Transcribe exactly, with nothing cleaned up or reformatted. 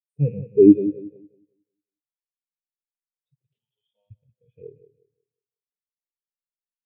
はい、いいです。